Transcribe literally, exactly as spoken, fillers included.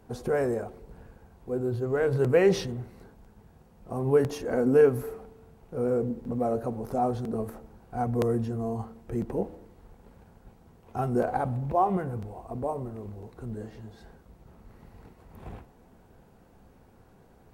Australia, where there's a reservation on which uh, live uh, about a couple of thousand of Aboriginal people under abominable, abominable conditions.